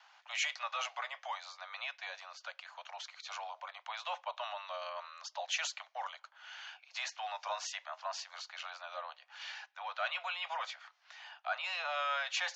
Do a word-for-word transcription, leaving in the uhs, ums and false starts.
Включительно даже бронепоезд знаменитый, один из таких вот русских тяжелых бронепоездов. Потом он э, стал чешским «Орлик» и действовал на Транссибе, на Транссибирской железной дороге. Вот, они были не против. Они, э, часть